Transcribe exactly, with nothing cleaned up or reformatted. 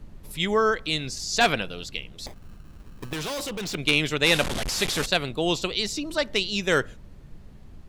fewer in seven of those games. There's also been some games where they end up with like six or seven goals, so it seems like they either